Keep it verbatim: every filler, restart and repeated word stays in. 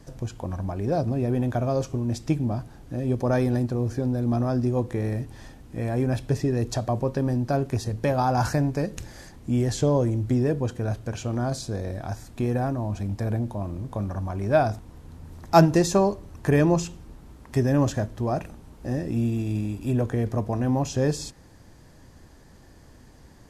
pues con normalidad, ¿no? Ya vienen cargados con un estigma. ¿eh? Yo por ahí en la introducción del manual digo que eh, hay una especie de chapapote mental que se pega a la gente y eso impide pues que las personas eh, adquieran o se integren con, con normalidad. Ante eso creemos que tenemos que actuar, ¿eh? y, y lo que proponemos es